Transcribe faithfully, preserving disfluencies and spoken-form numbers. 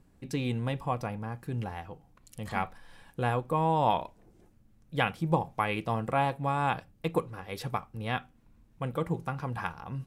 จีนไม่พอใจมากขึ้นแล้วนะครับแล้วก็อย่างที่บอกไปตอนแรกว่าไอ้กฎหมายฉบับเนี้ยมันก็ถูกตั้งคำถาม